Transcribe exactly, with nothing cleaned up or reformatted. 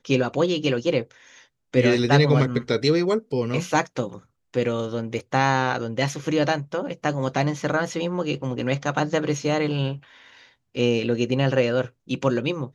que lo apoya y que lo quiere. Y Pero que le está tiene como como en... expectativa igual, po, ¿no? Exacto, pero donde está, donde ha sufrido tanto, está como tan encerrado en sí mismo que como que no es capaz de apreciar el, eh, lo que tiene alrededor. Y por lo mismo,